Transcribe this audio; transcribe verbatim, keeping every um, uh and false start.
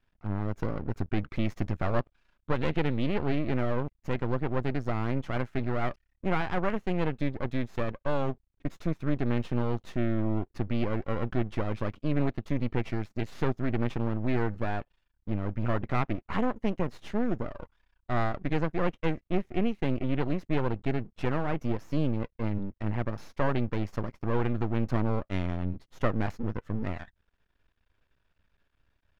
Uh, that's a that's a big piece to develop. But they could immediately, you know, take a look at what they designed, try to figure out. You know, I, I read a thing that a dude a dude said, oh, it's too three-dimensional to to be a, a good judge. Like, even with the two D pictures, it's so three-dimensional and weird that, you know, it'd be hard to copy. I don't think that's true, though. Uh, because I feel like, if, if anything, you'd at least be able to get a general idea seeing it and, and have a starting base to, like, throw it into the wind tunnel and start messing with it from there.